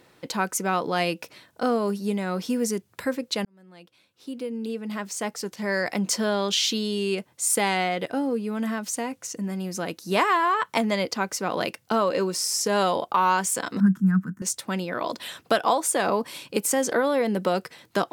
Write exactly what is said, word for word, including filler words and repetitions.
It talks about like, oh, you know, he was a perfect gentleman. Like, he didn't even have sex with her until she said, oh, you want to have sex? And then he was like, yeah. And then it talks about like, oh, it was so awesome hooking up with this twenty-year-old. But also, it says earlier in the book, the